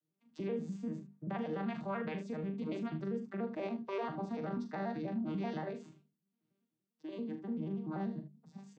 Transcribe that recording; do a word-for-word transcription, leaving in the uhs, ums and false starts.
quieres dar la mejor versión de ti mismo. Entonces creo que ahí vamos, ahí vamos cada día, un día a la vez. Sí, yo también igual, o sea,